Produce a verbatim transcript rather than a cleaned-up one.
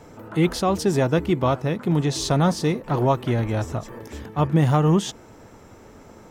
एक साल से ज़्यादा की बात है कि मुझे सना से अगवा किया गया था। अब मैं हर रोज़